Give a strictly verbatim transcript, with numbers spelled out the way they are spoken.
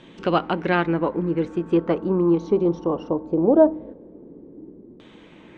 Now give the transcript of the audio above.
аграрного университета имени Шириншо Шолтимура